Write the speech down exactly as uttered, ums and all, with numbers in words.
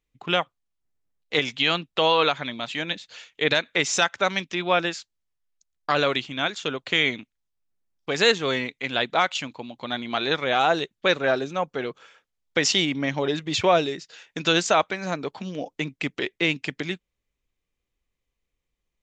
película, el guión, todas las animaciones eran exactamente iguales a la original, solo que, pues eso, en, en live action, como con animales reales, pues reales no, pero pues sí, mejores visuales. Entonces estaba pensando como en qué, pe- en qué película